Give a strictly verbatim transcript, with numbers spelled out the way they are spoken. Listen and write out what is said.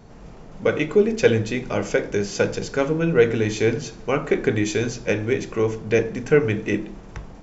But equally challenging are factors such as government regulations, market conditions and wage growth that determine it.